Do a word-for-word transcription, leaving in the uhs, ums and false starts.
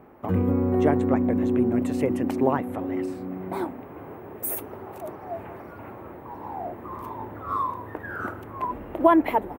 Judge Blackburn has been known to sentence life for less. No. One padlock.